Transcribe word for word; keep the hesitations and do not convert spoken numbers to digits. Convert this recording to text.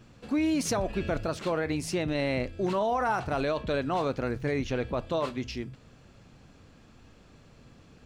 Qui siamo qui per trascorrere insieme un'ora tra le otto e le nove, tra le tredici e le quattordici.